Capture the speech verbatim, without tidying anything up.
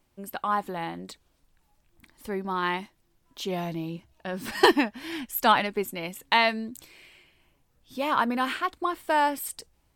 things that I've learned through my journey of starting a business. Um, yeah, I mean, I had my first